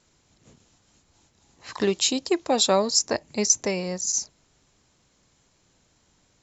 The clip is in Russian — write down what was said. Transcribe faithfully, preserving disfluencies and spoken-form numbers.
включите пожалуйста стс